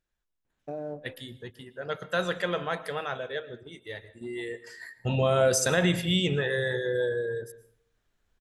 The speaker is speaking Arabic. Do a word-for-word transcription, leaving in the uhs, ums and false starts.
اكيد اكيد، انا كنت عايز اتكلم معاك كمان على ريال مدريد. يعني دي هم السنه دي في